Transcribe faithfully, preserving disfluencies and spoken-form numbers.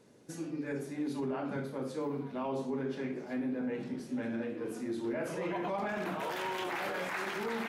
Der C S U-Landtagsfraktion, Klaus Wodeczek, einen der mächtigsten Männer in der C S U. Herzlich willkommen bei der C S U.